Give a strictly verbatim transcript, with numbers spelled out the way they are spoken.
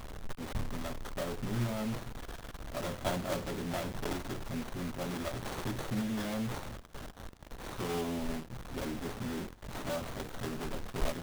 nach twelve milliamps, but I found out that in my case it consumes only like six milliamps, so yeah, you definitely start that cable up to other